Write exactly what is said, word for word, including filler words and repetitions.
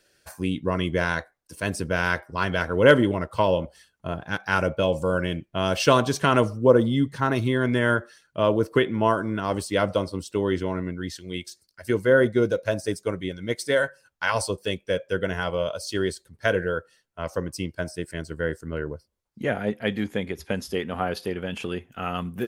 elite running back, defensive back, linebacker, whatever you want to call them, uh, out of Belle Vernon. Uh, Sean, just kind of what are you kind of hearing there uh, with Quinton Martin? Obviously, I've done some stories on him in recent weeks. I feel very good that Penn State's going to be in the mix there. I also think that they're going to have a, a serious competitor uh, from a team Penn State fans are very familiar with. Yeah, I, I do think it's Penn State and Ohio State eventually. Um, the,